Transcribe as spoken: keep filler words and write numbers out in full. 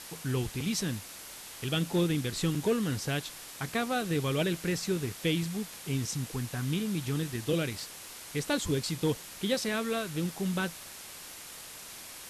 lo utilizan. El banco de inversión Goldman Sachs acaba de evaluar el precio de Facebook en cincuenta mil millones de dólares. Es tal su éxito que ya se habla de un combate